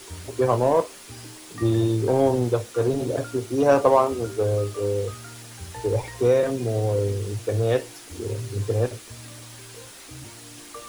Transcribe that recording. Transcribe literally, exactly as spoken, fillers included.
وفيها نار، بيقوموا مدخلين الأكل فيها طبعا ب- ب- بإحكام وإمكانيات إمكانيات